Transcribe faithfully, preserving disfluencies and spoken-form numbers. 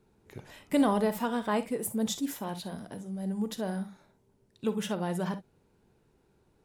Okay. Genau, der Pfarrer Reike ist mein Stiefvater. Also meine Mutter logischerweise hat